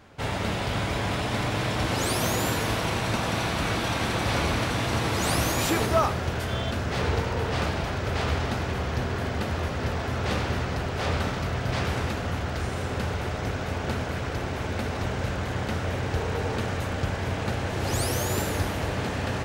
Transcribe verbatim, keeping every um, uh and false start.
Shift up.